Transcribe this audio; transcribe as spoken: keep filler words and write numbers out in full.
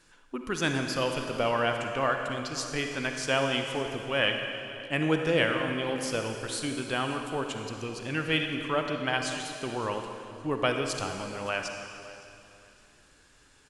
would present himself at the Bower after dark to anticipate the next sallying forth of Wegg, and would there, on the old settle, pursue the downward fortunes of those enervated and corrupted masters of the world who were by this time on their last